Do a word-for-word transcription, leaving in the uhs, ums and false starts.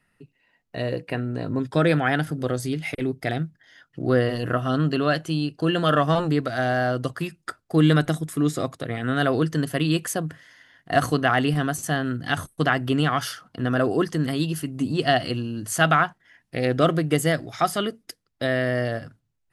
آه، كان من قرية معينة في البرازيل. حلو الكلام. والرهان دلوقتي كل ما الرهان بيبقى دقيق كل ما تاخد فلوس اكتر. يعني انا لو قلت ان فريق يكسب اخد عليها مثلا، اخد على الجنيه عشرة. انما لو قلت ان هيجي في الدقيقة السابعة آه، ضربة جزاء وحصلت، آه،